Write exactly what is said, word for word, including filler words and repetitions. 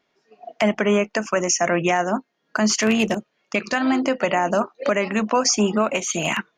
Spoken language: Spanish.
El proyecto fue desarrollado, construido y actualmente operado por el Grupo Sigo S. A..